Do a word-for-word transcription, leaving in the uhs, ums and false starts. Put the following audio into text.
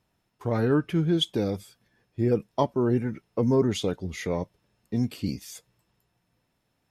Prior to his death he had operated a motorcycle shop in Keith.